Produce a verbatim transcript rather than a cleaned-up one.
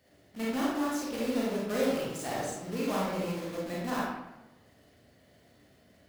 McNutt wants to get even with Braley, he says, and we want to get even with McNutt.